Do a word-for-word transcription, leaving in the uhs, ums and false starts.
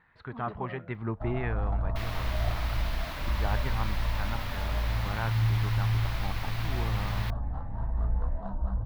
Est-ce que tu as un projet de développer, euh, on va dire, je vais dire, hein, mais ça marche, euh, voilà, de développer un peu partout en France ou... Euh...